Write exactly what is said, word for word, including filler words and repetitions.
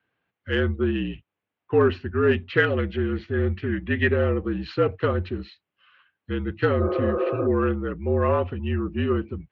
And the, of course, the great challenge is then to dig it out of the subconscious and to come to fore. And the more often you review it, the